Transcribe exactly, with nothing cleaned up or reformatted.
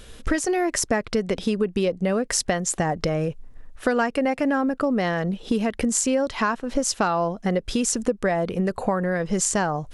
Prisoner expected that he would be at no expense that day, for like an economical man, he had concealed half of his fowl and a piece of the bread in the corner of his cell.